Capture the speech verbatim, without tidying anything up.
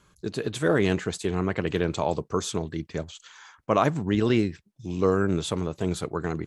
It's, it's very interesting. I'm not going to get into all the personal details, but I've really learned some of the things that we're going to be